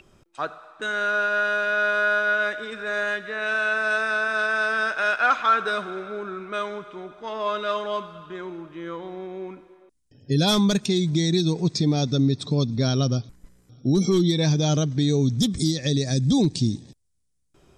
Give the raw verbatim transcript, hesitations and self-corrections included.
حتى إذا جاء أحدهم الموت قال رب ارجعون إلى مركي جيريدو أتمادا متكود قالدا وحو يرهدا ربي ودب إيعلي أدونكي